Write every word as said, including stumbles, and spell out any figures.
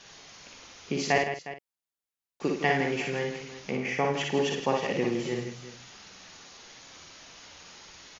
He cited good time management and strong school support as the reason.